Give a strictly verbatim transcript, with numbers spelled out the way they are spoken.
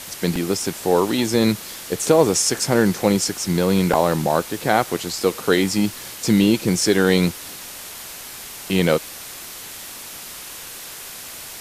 It's been delisted for a reason. It still has a six hundred twenty-six million dollars market cap, which is still crazy to me considering, you know,